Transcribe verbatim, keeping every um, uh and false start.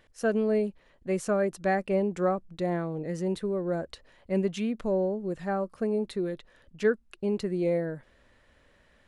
Suddenly, they saw its back end drop down as into a rut, and the gee-pole, with Hal clinging to it, jerk into the air.